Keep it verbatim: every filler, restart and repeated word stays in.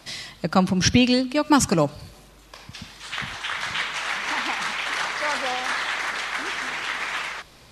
Er kommt vom Spiegel, Georg Maskelow.